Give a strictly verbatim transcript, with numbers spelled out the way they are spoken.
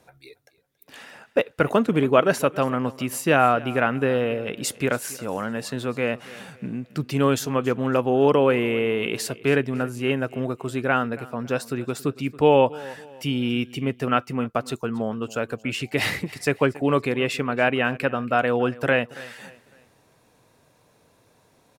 Beh, per quanto mi riguarda è stata una notizia di grande ispirazione, nel senso che, mhmm, tutti noi insomma abbiamo un lavoro e e sapere di un'azienda comunque così grande che fa un gesto di questo tipo ti ti mette un attimo in pace col mondo, cioè capisci che che c'è qualcuno che riesce magari anche ad andare oltre